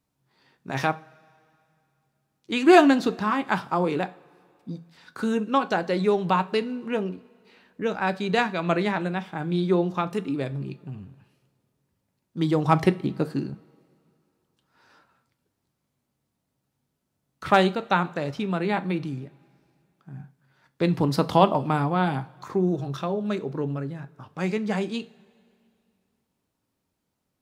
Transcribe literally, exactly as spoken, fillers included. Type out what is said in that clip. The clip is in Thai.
นะครับอีกเรื่องหนึ่งสุดท้ายอ่ะเอาอีกแล้วคือนอกจากจะโยงบาตินเรื่องเรื่องอากีดะห์กับมารยาทแล้วนะมีโยงความเท็จอีกแบบนึงอีกมีโยงความเท็จอีกก็คือใครก็ตามแต่ที่มารยาทไม่ดีเป็นผลสะท้อนออกมาว่าครูของเขาไม่อบรมมารยาทไปกันใหญ่อีก